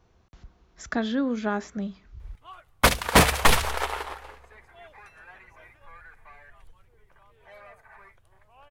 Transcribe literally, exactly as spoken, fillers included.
скажи ужасный